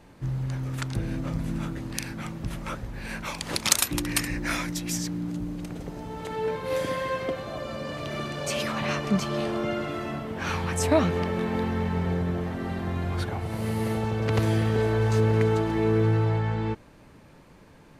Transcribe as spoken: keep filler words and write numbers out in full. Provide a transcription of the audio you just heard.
Oh, Jesus. Deke, what happened to you? What's wrong? Let's go.